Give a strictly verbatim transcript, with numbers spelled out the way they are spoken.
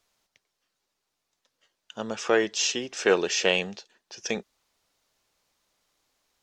I'm afraid she'd feel ashamed to think